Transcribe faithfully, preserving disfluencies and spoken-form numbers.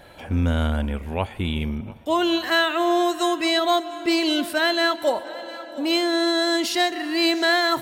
الرحمن الرحيم قل أعوذ برب الفلق من شر ما